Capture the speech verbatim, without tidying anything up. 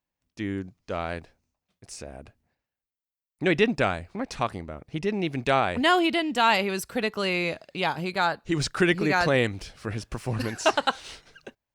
Dude died. It's sad. No, he didn't die. What am I talking about? He didn't even die. No, he didn't die. He was critically, yeah, he got... He was critically he got... acclaimed for his performance.